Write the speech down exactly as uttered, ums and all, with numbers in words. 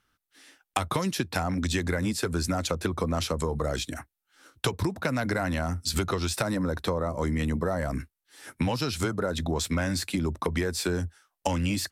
a kończy tam, gdzie granice wyznacza tylko nasza wyobraźnia. To próbka nagrania z wykorzystaniem lektora o imieniu Brian. Możesz wybrać głos męski lub kobiecy o niskim